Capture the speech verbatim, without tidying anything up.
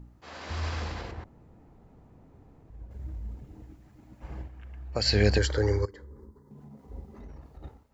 Посоветуй что-нибудь.